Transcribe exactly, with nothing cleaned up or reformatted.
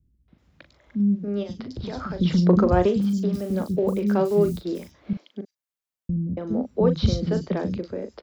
Нет, я хочу поговорить именно о экологии. Тему очень затрагивает.